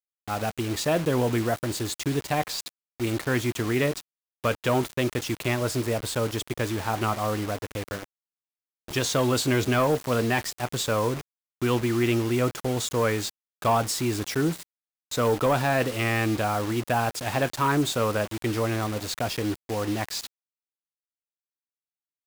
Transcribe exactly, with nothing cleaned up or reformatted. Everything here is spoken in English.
Uh, that being said, there will be references to the text. We encourage you to read it, but don't think that you can't listen to the episode just because you have not already read the paper. Just so listeners know, for the next episode, we will be reading Leo Tolstoy's God Sees the Truth. So go ahead and uh, read that ahead of time so that you can join in on the discussion for next